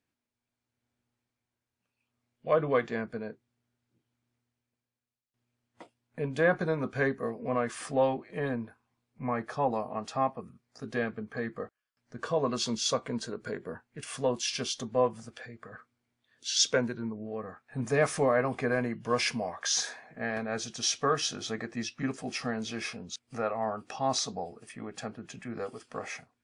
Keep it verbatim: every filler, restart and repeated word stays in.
Why do I dampen it? In dampening the paper, when I flow in my color on top of the dampened paper, the color doesn't suck into the paper. It floats just above the paper, suspended in the water. And therefore, I don't get any brush marks. And as it disperses, I get these beautiful transitions that aren't possible if you attempted to do that with brushing.